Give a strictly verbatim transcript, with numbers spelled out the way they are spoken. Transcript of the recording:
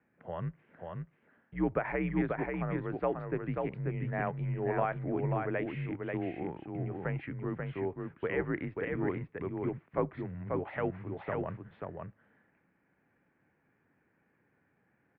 on, on. Your behaviours, what kind of results they're getting you now in your life or in your relationships or in your friendship groups or whatever it is that you're focusing on, your health and so on.